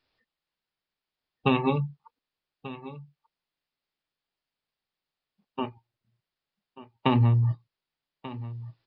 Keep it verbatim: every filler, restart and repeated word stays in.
Hı hı. Hı hı. Hı hı. Hı hı. Hı hı.